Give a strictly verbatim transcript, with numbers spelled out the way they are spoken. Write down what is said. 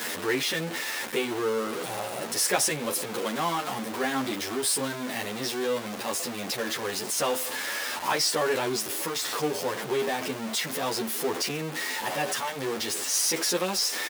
Vibration. They were uh, discussing what's been going on on the ground in Jerusalem and in Israel and in the Palestinian territories itself. I started, I was the first cohort way back in two thousand fourteen. At that time, there were just six of us.